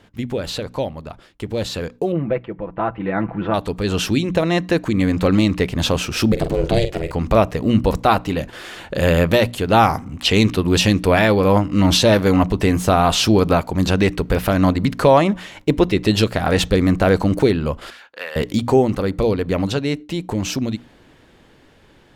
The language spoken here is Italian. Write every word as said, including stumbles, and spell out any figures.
vi può essere comoda, che può essere o un vecchio portatile anche usato preso su internet, quindi eventualmente, che ne so, su subito punto it comprate un portatile eh, vecchio da cento duecento euro, non serve una potenza assurda, come già detto, per fare nodi Bitcoin, e potete giocare e sperimentare con quello. Eh, i contro, i pro li abbiamo già detti, consumo di